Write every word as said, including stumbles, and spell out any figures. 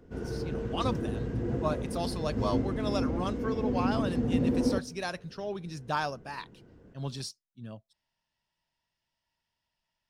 it's, you know, one of them, but it's also like, well, we're going to let it run for a little while, and, and if it starts to get out of control, we can just dial it back, and we'll just, you know,